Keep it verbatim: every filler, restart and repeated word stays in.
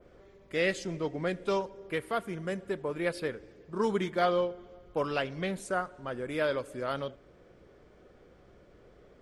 que es un documento que fácilmente podría ser rubricado por la inmensa mayoría de los ciudadanos.